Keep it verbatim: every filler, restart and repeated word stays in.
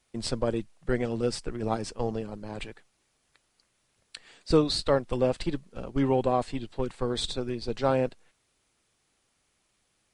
somebody bringing a list that relies only on magic. So starting at the left, he uh, we rolled off. He deployed first. So there's a giant